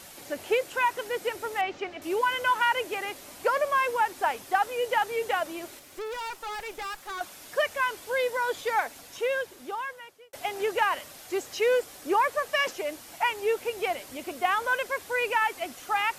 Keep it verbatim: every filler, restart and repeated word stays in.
So keep track of this information. If you want to know how to get it, go to my website, w w w dot d r friday dot com. Click on free brochure. Choose your mission, and you got it. Just choose your profession, and you can get it. You can download it for free, guys, and track